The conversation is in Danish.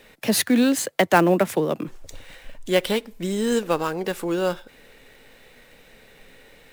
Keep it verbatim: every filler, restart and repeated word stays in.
kan skyldes, at der er nogen, der fodrer dem? Jeg kan ikke vide, hvor mange der fodrer